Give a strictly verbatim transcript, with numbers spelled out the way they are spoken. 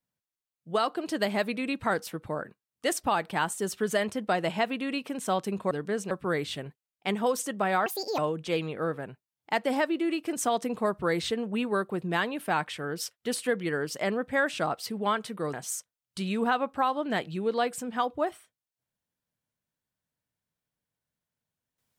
Welcome to the Heavy Duty Parts Report. This podcast is presented by the Heavy Duty Consulting Business Corporation and hosted by our C E O, Jamie Irvin. At the Heavy Duty Consulting Corporation, we work with manufacturers, distributors, and repair shops who want to grow this. Do you have a problem that you would like some help with?